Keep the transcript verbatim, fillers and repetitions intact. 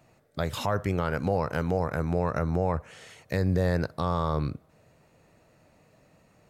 like harping on it more and more and more and more. And then, um,